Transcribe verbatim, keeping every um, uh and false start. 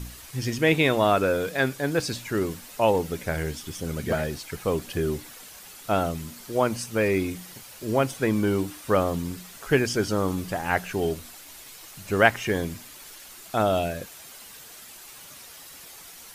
Because he's making a lot of, and, and this is true of all of the Cahiers du Cinema guys, right. Truffaut too. Um, once they once they move from criticism to actual direction, uh,